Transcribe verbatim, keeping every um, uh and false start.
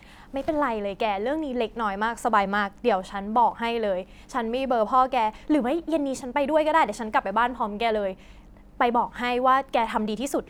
ไม่เป็นไรเลยแกเรื่องนี้เล็กน้อยมากสบายมากเดี๋ยวฉันบอกให้เลยฉันมีเบอร์พ่อแกหรือว่าเย็นนี้ฉันไปด้วยก็ได้เดี๋ยวฉันกลับไปบ้านพร้อมแกเลยไปบอกให้ว่าแกทำดีที่สุด